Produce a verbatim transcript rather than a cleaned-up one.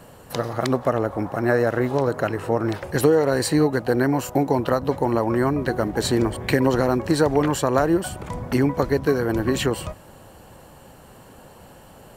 trabajando para la compañía de Arrigo de California. Estoy agradecido que tenemos un contrato con la Unión de Campesinos que nos garantiza buenos salarios y un paquete de beneficios